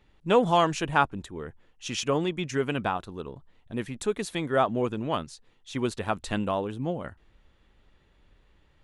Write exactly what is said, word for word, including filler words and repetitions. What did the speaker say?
No harm should happen to her. She should only be driven about a little, and if he took his finger out more than once, she was to have ten dollars more.